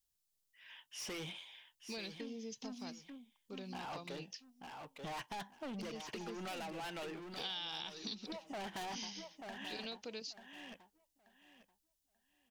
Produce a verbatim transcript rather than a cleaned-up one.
Sí, Bueno, es sí. que sí, sí está fácil, pero no Ah, para ok. mucho. Ah, ok. Ya Entonces, tengo uno a la mano de uno. ah, yo no, pero